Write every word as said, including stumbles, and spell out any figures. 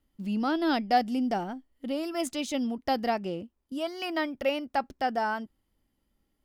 ವಿಮಾನ ಅಡ್ಡಾದ್ಲಿಂದ railway station ಮುಟ್ಟದ್ರಾಗೇ ಎಲ್ಲಿ ನನ್ ಟ್ರೇನ್ ತಪ್ತದ.